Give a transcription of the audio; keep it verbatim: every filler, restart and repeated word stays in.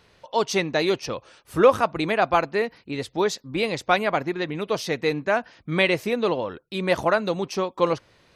ochenta y ocho. Floja primera parte y después bien España a partir del minuto setenta, mereciendo el gol y mejorando mucho con los